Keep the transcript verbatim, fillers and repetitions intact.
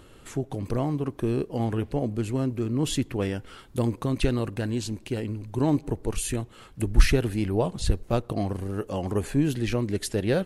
Il faut comprendre qu'on répond aux besoins de nos citoyens. Donc, quand il y a un organisme qui a une grande proportion de bouchers villois, c'est pas qu'on re- on refuse les gens de l'extérieur,